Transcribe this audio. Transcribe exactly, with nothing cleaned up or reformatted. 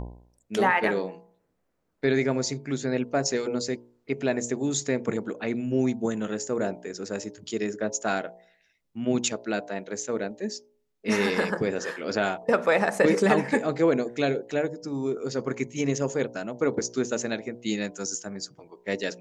¿no? Claro. Pero, pero digamos, incluso en el paseo, no sé qué planes te gusten. Por ejemplo, hay muy buenos restaurantes. O sea, si tú quieres gastar mucha plata en restaurantes, eh, puedes hacerlo. O sea, Lo puedes hacer, pues, claro. aunque, aunque bueno, claro, claro que tú, o sea, porque tiene esa oferta, ¿no? Pero pues tú estás en Argentina, entonces también supongo que allá es